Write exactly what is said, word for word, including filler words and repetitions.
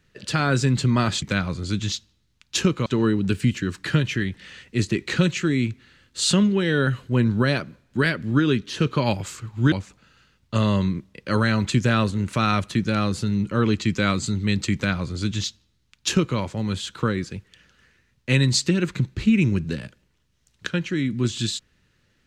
It ties into my thousands. It just took a story with the future of country is that country somewhere when rap rap really took off, really off um, around two thousand five, two thousand, early two thousands, mid two thousands. It just took off almost crazy. And instead of competing with that, country was just